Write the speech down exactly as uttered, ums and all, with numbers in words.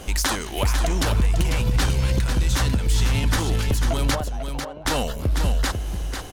X do, I do what they can't do. Condition them shampoo. Two in one, two in one, boom, boom.